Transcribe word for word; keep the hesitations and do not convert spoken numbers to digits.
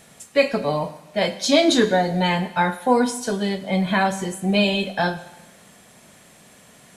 despicable that gingerbread men are forced to live in houses made of